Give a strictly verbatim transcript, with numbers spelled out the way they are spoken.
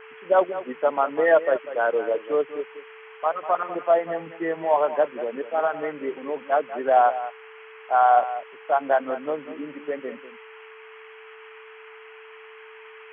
ichida kubvisa mameya pachigaro zvachose panofanira kunge paine mutemo wakagadzirwa neparamende unogadzira sangano rinonzi independent